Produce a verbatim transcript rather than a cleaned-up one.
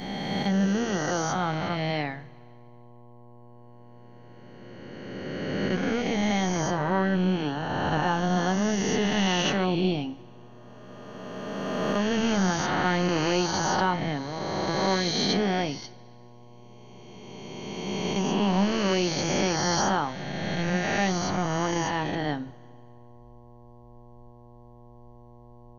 air. Natural being. We must find a way to stop him, or it's too late. The only way to save herself and someone after them.